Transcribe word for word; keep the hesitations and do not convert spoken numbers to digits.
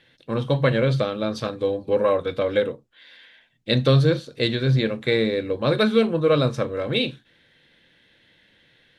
Unos compañeros estaban lanzando un borrador de tablero. Entonces ellos decidieron que lo más gracioso del mundo era lanzármelo a mí.